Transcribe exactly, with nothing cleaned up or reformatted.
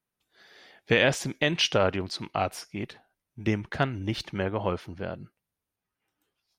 Wer erst im Endstadium zum Arzt geht, dem kann nicht mehr geholfen werden.